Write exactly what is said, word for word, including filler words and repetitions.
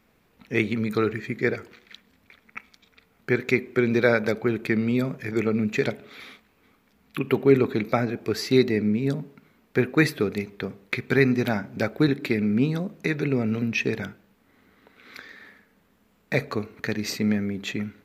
Egli mi glorificherà, perché prenderà da quel che è mio e ve lo annuncerà. Tutto quello che il Padre possiede è mio, per questo ho detto che prenderà da quel che è mio e ve lo annuncerà. Ecco, carissimi amici,